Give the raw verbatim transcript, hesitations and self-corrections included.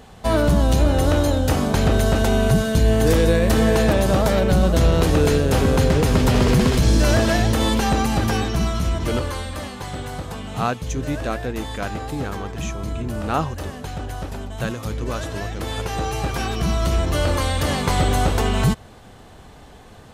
আজ যদি টাটার এই গাড়িটি আমাদের সঙ্গী না হতো তাহলে হয়তো আজ তোমাকে